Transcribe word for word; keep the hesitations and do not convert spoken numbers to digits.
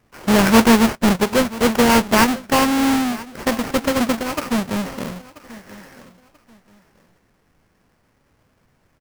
Nosotros tampoco se queda tan, tan satisfecho con tu trabajo, entonces.